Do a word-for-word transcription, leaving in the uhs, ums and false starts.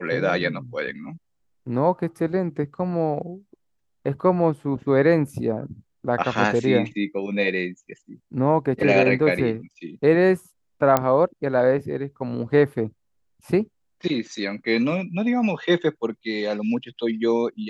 por la edad ya no Mm, pueden, ¿no? no, qué excelente. Es como, es como su, su herencia, la Ajá, sí, cafetería. sí, con una herencia, sí. No, qué Ya le chévere. agarré Entonces, cariño, sí. eres trabajador y a la vez eres como un jefe. ¿Sí? Sí, sí, aunque no, no digamos jefe porque a lo mucho estoy yo y